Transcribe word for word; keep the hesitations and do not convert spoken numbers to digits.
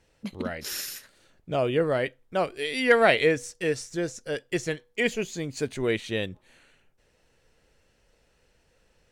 Right. No, you're right. No, you're right. It's it's just uh, it's an interesting situation.